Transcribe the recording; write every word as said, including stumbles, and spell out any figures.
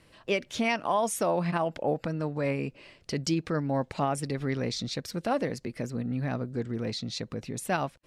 It can also help open the way to deeper, more positive relationships with others, because when you have a good relationship with yourself,